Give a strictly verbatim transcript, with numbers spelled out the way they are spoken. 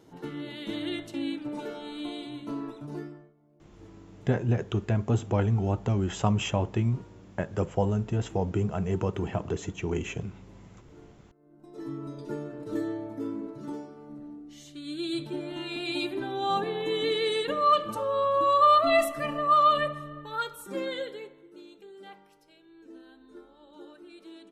That led to Tempest boiling water with some shouting at the volunteers for being unable to help the situation.